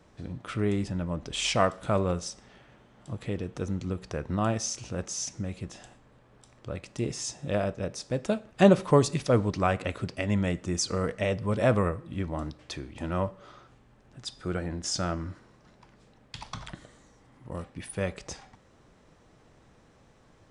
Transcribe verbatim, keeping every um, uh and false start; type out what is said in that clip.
increase, and I want the sharp colors. Okay, that doesn't look that nice. Let's make it like this. Yeah, that's better. And of course, if I would like, I could animate this or add whatever you want to, you know. Let's put in some warp effect.